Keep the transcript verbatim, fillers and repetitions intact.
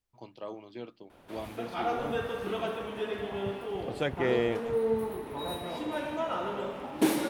contra uno, ¿cierto? Juan versus Juan. O sea que